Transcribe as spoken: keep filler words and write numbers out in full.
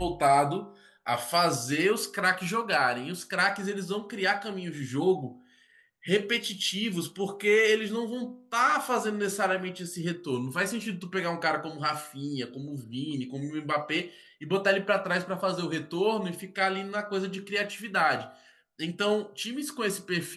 voltado a fazer os craques jogarem. E os craques, eles vão criar caminhos de jogo repetitivos, porque eles não vão estar tá fazendo necessariamente esse retorno. Não faz sentido tu pegar um cara como Rafinha, como Vini, como o Mbappé e botar ele para trás para fazer o retorno e ficar ali na coisa de criatividade. Então, times com esse perfil